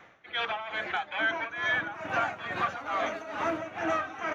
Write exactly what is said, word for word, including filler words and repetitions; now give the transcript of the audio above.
কেউ দাঁড়াবেন না, দয়া করে রাস্তার দুই পাশে দাঁড়ান।